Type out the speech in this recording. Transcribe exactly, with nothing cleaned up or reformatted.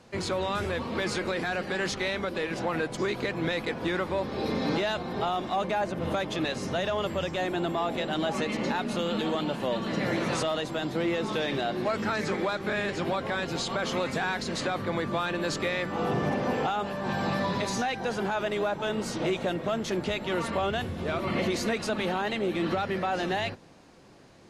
So long, they basically had a finished game, but they just wanted to tweak it and make it beautiful. Yep, um, our guys are perfectionists. They don't want to put a game in the market unless it's absolutely wonderful. So they spend three years doing that. What kinds of weapons and what kinds of special attacks and stuff can we find in this game? Um, if Snake doesn't have any weapons, he can punch and kick your opponent. Yep. If he sneaks up behind him, he can grab him by the neck.